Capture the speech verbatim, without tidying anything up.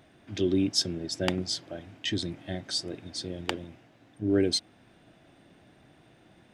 delete some of these things by choosing X so that you can see I'm getting rid of